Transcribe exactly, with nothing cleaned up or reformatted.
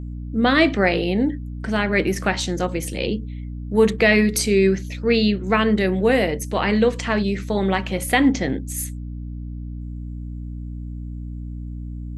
my brain, because I wrote these questions obviously, would go to three random words, but I loved how you form like a sentence.